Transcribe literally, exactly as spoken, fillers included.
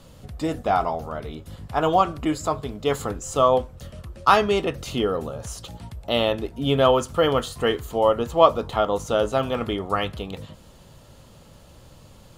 did that already, and I wanted to do something different, so I made a tier list. And, you know, it's pretty much straightforward. It's what the title says. I'm going to be ranking